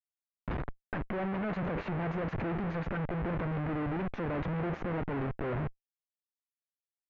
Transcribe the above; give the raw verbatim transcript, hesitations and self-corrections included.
Actualment els afeccionats i els crítics estan completament dividits sobre els mèrits de la pel·lícula.